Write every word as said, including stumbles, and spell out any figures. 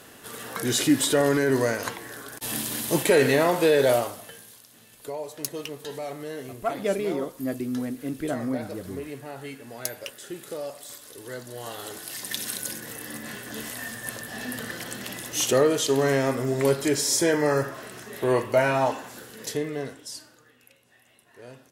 Just keep stirring it around. Okay, now that uh, garlic's been cooking for about a minute, you can kind of smell it. Turn back up to medium-high heat. I'm going to add about two cups of red wine. Stir this around, and we'll let this simmer for about ten minutes.